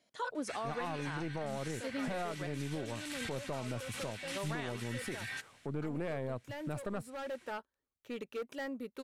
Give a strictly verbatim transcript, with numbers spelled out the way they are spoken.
was already har aldrig varit högre nivå på ett dammästerskap någonsin. Och det roliga är att nästa mästerskap... खिडकीतल्यान भितू